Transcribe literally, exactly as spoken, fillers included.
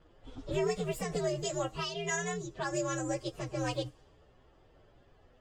You're looking for something with a bit more pattern on them, you probably want to look at something like a